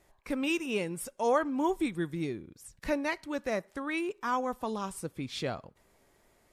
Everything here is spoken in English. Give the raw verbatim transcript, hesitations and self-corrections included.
comedians, or movie reviews. Connect with that three-hour philosophy show.